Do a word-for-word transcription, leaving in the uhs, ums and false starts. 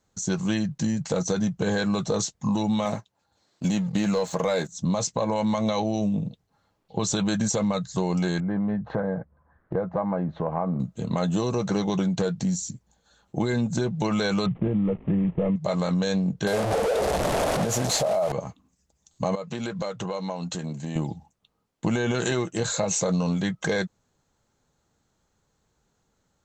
seriti tlatsa dipehelo tsa Spluma le Bill of Rights. Masepala wa Mangaung o sebedisa matlole le metjha ya tsamaiso hampe. Majoro Gregory Nthatisi o entse polelo tse latetsang Palamente le setjhaba mabapi le batho ba Mountain View. Polelo eo e kgahlanong le qeto